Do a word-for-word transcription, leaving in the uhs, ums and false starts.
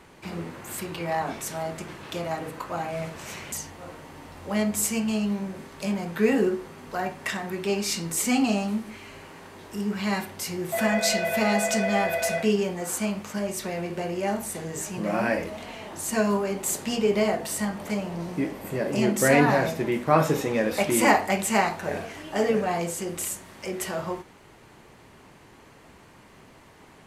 and figure out, so I had to get out of choir. When singing in a group, like congregation singing, you have to function fast enough to be in the same place where everybody else is, you know? Right. So it speeded up something you, yeah, your inside. Brain has to be processing at a speed. Exa exactly. Yeah. Otherwise, it's, it's a whole